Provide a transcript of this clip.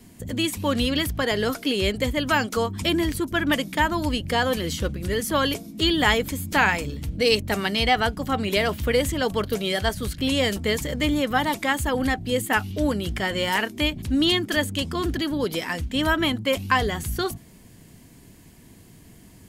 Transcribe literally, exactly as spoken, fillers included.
disponibles para los clientes del banco en el supermercado ubicado en el Shopping del Sol y Lifestyle. De esta manera, Banco Familiar ofrece la oportunidad a sus clientes de llevar a casa una pieza única de arte, mientras que contribuye activamente a la sostenibilidad